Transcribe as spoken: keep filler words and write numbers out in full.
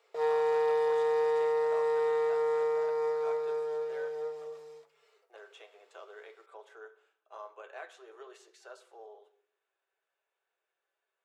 They're changing into other agriculture, um, but actually a really successful